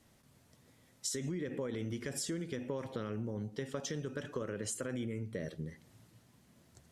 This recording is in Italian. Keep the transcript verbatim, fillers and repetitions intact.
Seguire poi le indicazioni che portano al monte facendo percorrere stradine interne.